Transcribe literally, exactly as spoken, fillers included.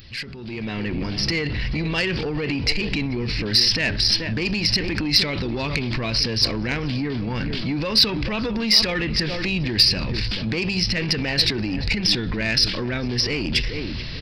triple the amount it once did, you might have already taken your first steps. Babies typically start the walking process around year one. You've also probably started to feed yourself. Babies tend to master the pincer grasp around this age.